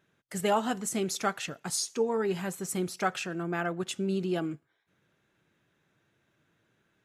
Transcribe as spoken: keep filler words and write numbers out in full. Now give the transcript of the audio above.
because they all have the same structure. A story has the same structure no matter which medium